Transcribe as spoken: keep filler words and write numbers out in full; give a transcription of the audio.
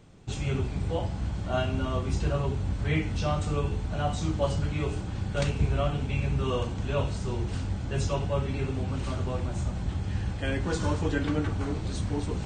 which we are looking for, and uh, we still have a great chance or a, an absolute possibility of turning things around and being in the playoffs. So let's talk about really the moment, not about myself. Can I request all four gentlemen to just pose for